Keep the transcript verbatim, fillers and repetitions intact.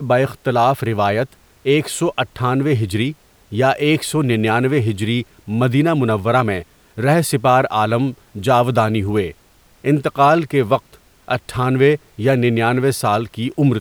باختلاف روایت ایک سو اٹھانوے ہجری یا ایک سو ننانوے ہجری مدینہ منورہ میں رہسپار عالم جاودانی ہوئے، انتقال کے وقت اٹھانوے یا ننانوے سال کی عمر